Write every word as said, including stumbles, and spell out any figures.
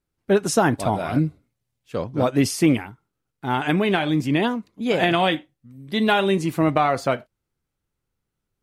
But at the same time, like sure, like this singer, uh, and we know Lindsay now. Yeah. And I didn't know Lindsay from a bar of soap.